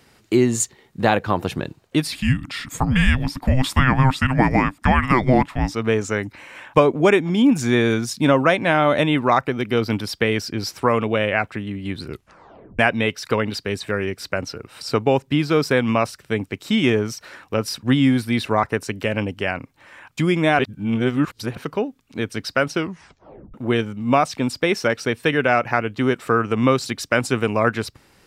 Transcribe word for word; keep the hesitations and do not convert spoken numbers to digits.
is that accomplishment? It's huge. For me, it was the coolest thing I've ever seen in my life. Going to that launch was amazing. But what it means is, you know, right now, any rocket that goes into space is thrown away after you use it. That makes going to space very expensive. So both Bezos and Musk think the key is, let's reuse these rockets again and again. Doing that is difficult. It's expensive. With Musk and SpaceX, they figured out how to do it for the most expensive and largest